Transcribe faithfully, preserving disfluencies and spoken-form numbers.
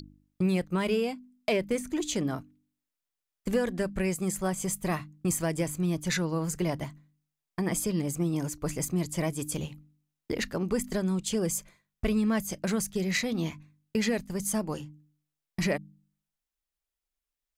«Нет, Мария, это исключено», — твердо произнесла сестра, не сводя с меня тяжелого взгляда. Она сильно изменилась после смерти родителей. Слишком быстро научилась принимать жесткие решения и жертвовать собой. Жертв...